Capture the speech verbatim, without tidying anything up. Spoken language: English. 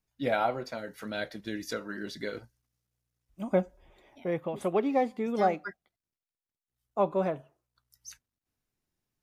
Yeah, I retired from active duty several years ago. Okay, yeah. Very cool. So what do you guys do? Still like, work- oh, go ahead.